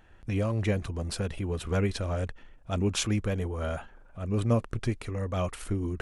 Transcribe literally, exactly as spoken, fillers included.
The young gentleman said he was very tired, and would sleep anywhere, and was not particular about food.